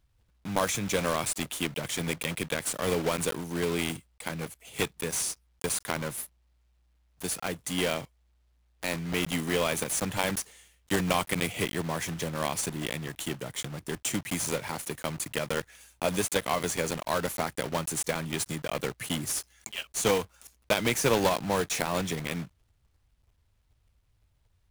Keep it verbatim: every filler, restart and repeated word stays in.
Martian Generosity, Key Abduction, the Genka decks are the ones that really kind of hit this this kind of this idea and made you realize that sometimes you're not going to hit your Martian Generosity and your Key Abduction. Like, they're two pieces that have to come together. Uh, this deck obviously has an artifact that once it's down, you just need the other piece. Yeah. So that makes it a lot more challenging. And